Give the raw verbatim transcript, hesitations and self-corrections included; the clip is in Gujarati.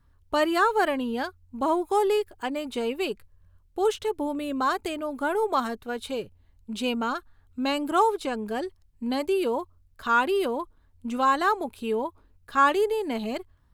પર્યાવરણીય, ભૌગોલિક અને જૈવિક પુષ્ઠભૂમિમાં તેનું ઘણું મહત્ત્વ છે, જેમાં મેંગ્રોવ જંગલ, નદીઓ, ખાડીઓ, જ્વાલામુખીઓ, ખાડીની નહેર